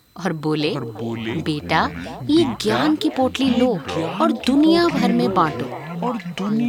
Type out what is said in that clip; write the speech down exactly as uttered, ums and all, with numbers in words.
और बोले, बेटा ये ज्ञान की पोटली लो और दुनिया भर में बांटो।